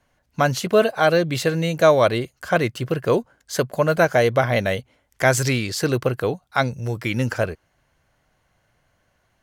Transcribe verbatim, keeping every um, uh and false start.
मानसिफोर आरो बिसोरनि गावारि खारिथिफोरखौ सोबख'नो थाखाय बाहायनाय गाज्रि सोलोफोरखौ आं मुगैनो ओंखारो!